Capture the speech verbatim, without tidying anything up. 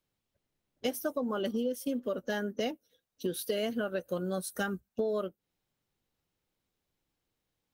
Esto, como les digo, es importante que ustedes lo reconozcan porque